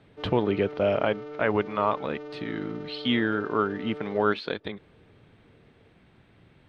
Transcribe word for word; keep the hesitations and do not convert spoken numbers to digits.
totally get that. I I would not like to hear, or even worse, I think